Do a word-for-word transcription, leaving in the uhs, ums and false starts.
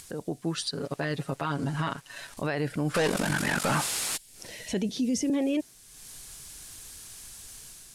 robusthed, og hvad er det for barn, man har, og hvad er det for nogle forældre, man har med at gøre. Så de kigger simpelthen ind